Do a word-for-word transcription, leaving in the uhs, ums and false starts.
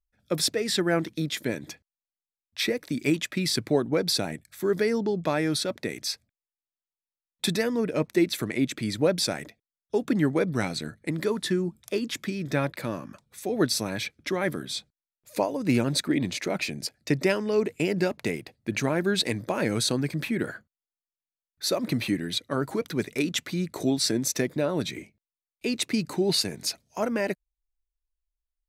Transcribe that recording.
of space around each vent. Check the H P support website for available BIOS updates. To download updates from H P's website, open your web browser and go to hp.com forward slash drivers. Follow the on-screen instructions to download and update the drivers and BIOS on the computer. Some computers are equipped with H P CoolSense technology. H P CoolSense automatically